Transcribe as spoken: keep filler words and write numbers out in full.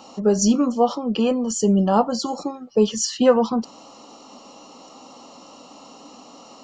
über sieben Wochen gehendes Seminar besuchen, welches vier Wochen